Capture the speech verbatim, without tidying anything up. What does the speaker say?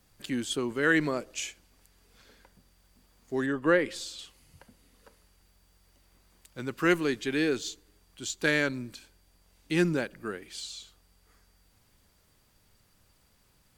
Thank you so very much for your grace and the privilege it is to stand in that grace.